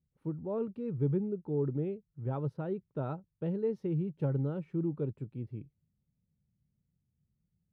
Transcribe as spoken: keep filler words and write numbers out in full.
Football के विभिन्न code में व्यावसायिकता पहले से ही चढ़ना शुरू कर चुकी थी।